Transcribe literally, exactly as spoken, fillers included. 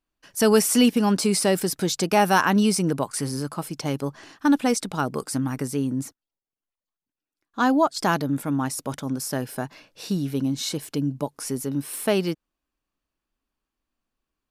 So we're sleeping on two sofas pushed together and using the boxes as a coffee table and a place to pile books and magazines. I watched Adam from my spot on the sofa, heaving and shifting boxes in faded